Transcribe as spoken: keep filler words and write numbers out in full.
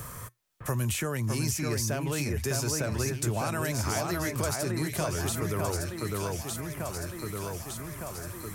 From ensuring From easy ensuring assembly easy and disassembly to disassembly honoring highly requested new colors for the rope.